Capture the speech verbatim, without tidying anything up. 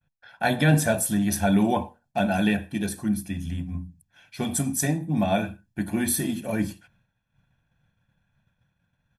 Ein ganz herzliches Hallo an alle, die das Kunstlied lieben. Schon zum zehnten Mal begrüße ich euch